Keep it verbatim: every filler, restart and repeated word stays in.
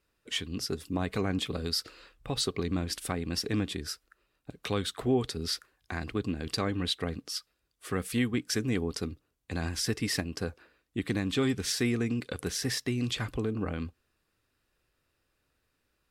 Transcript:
of Michelangelo's possibly most famous images, at close quarters and with no time restraints. For a few weeks in the autumn, in our city centre, you can enjoy the ceiling of the Sistine Chapel in Rome.